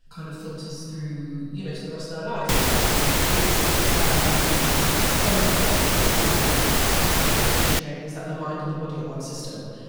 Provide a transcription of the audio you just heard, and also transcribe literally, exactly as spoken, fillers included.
kind of filters through, you know, to the rest of their lives. Is that the mind and the body are one system?